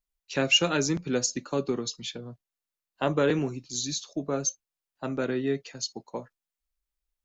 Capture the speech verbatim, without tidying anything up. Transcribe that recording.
کفش‌ها از این پلاستیک‌ها درست می‌شوند. هم برای محیط زیست خوب است، هم برای کسب و کار.